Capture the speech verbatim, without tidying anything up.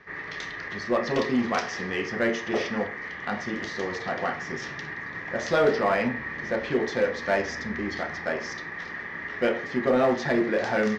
There's lots of beeswax in these. They're very traditional antique restorers type waxes. They're slower drying because they're pure terps based and beeswax based. But if you've got an old table at home